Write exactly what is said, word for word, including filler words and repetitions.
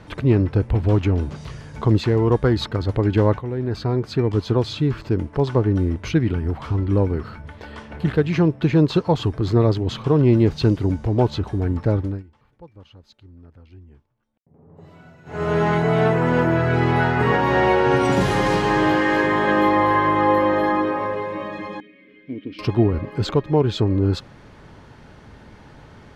tknięte powodzią. Komisja Europejska zapowiedziała kolejne sankcje wobec Rosji, w tym pozbawienie jej przywilejów handlowych. Kilkadziesiąt tysięcy osób znalazło schronienie w Centrum Pomocy Humanitarnej w podwarszawskim Nadarzynie. Szczegóły. Scott Morrison